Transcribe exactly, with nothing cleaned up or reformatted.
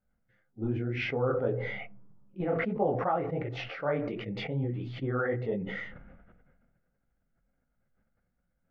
losers short, but you know, people probably think it's trite to continue to hear it, and